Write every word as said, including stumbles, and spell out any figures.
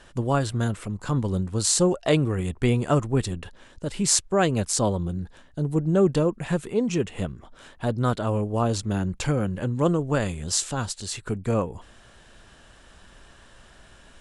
The wise man from Cumberland was so angry at being outwitted that he sprang at Solomon, and would no doubt have injured him, had not our wise man turned and run away as fast as he could go.